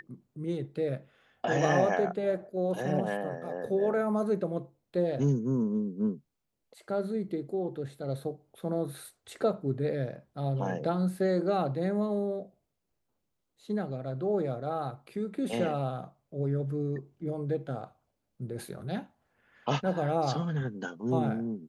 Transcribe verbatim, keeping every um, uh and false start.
見えて、え僕慌てえ、てこうえその人に、あ、これえ、はまずいと思っうんてうんうんうん。近づいていこうとしたら、そ、その近くであのはい。男性が電話をしながらどうやら救急ええ。車を呼ぶ、呼んでたんですよね。あ、だから、そうなんだ。うはい、んうん。